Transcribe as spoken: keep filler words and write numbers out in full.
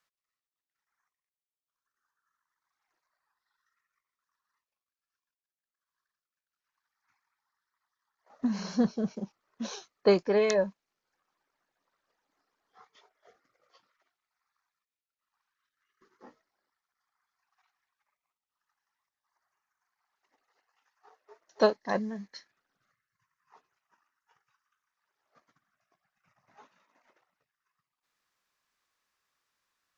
Te creo. Totalmente.